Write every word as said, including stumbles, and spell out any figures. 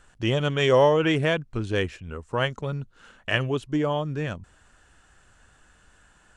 The enemy already had possession of Franklin and was beyond them.